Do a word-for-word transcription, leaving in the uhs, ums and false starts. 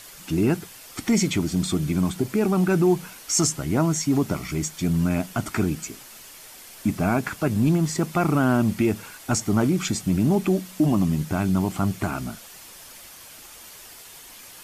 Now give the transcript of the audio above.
лет в тысяча восемьсот девяносто первом году состоялось его торжественное открытие. Итак, поднимемся по рампе, остановившись на минуту у монументального фонтана.